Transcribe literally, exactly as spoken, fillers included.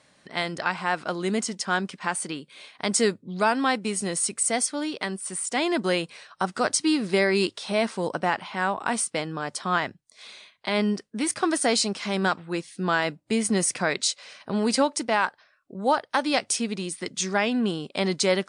and I have a limited time capacity. And to run my business successfully and sustainably, I've got to be very careful about how I spend my time. And this conversation came up with my business coach, and we talked about what are the activities that drain me energetically